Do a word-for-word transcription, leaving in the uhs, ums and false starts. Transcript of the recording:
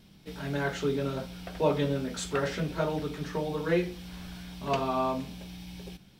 I'm actually going to plug in an expression pedal to control the rate. Um,